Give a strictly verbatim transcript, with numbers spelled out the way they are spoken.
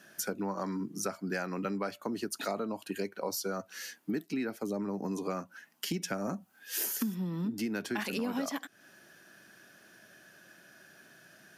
halt nur am Sachen lernen. Und dann war ich, komme ich jetzt gerade noch direkt aus der Mitgliederversammlung unserer Kita, mhm. die natürlich... Ach, ihr heute...